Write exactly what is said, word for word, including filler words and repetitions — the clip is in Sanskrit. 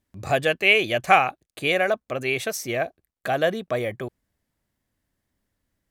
भजते यथा केरळप्रदेशस्य कलरिपयटु।